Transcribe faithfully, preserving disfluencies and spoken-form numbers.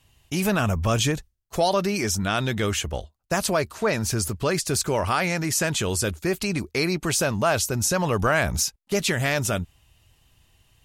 Even on a budget, quality is non-negotiable. That's why Quince is the place to score high-end essentials at fifty to eighty percent less than similar brands. Get your hands on